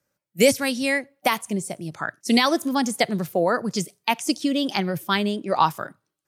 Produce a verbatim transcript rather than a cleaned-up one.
This right here, that's going to set me apart. So now let's move on to step number four, which is executing and refining your offer.